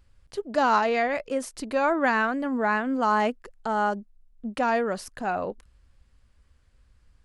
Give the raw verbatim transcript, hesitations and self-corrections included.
To gyre is to go round and round like a gyroscope.